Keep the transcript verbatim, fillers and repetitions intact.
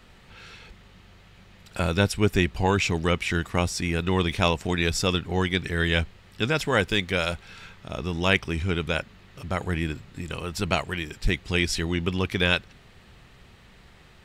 Uh, that's with a partial rupture across the uh, Northern California, Southern Oregon area. And that's where I think uh, uh, the likelihood of that about ready to, you know, it's about ready to take place here. We've been looking at